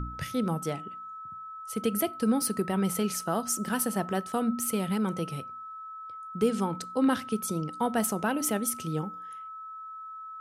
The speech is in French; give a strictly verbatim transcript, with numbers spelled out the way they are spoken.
primordial. C'est exactement ce que permet Salesforce grâce à sa plateforme C R M intégrée. Des ventes au marketing en passant par le service client,